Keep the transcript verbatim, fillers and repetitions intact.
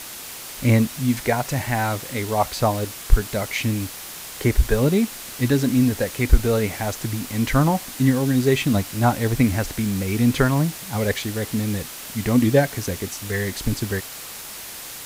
And you've got to have a rock solid production capability. It doesn't mean that that capability has to be internal in your organization. Like, not everything has to be made internally. I would actually recommend that you don't do that, because that gets very expensive very